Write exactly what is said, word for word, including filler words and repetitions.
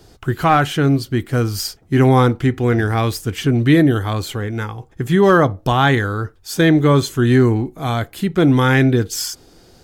precautions because you don't want people in your house that shouldn't be in your house right now. If you are a buyer, same goes for you. Uh, keep in mind it's